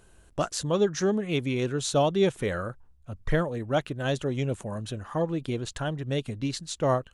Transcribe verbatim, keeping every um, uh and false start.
But some other German aviators saw the affair, apparently recognized our uniforms, and hardly gave us time to make a decent start